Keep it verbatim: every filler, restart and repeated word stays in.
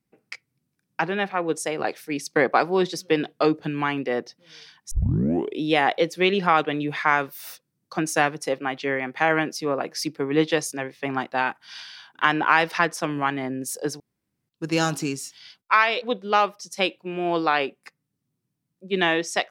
I don't know if I would say like free spirit, but I've always just been open-minded. So, yeah, it's really hard when you have conservative Nigerian parents who are like super religious and everything like that. And I've had some run-ins as well. With the aunties? I would love to take more like, you know, sex